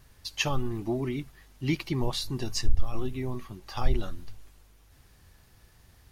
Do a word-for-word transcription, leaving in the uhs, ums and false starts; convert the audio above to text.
Chonburi liegt im Osten der Zentralregion von Thailand.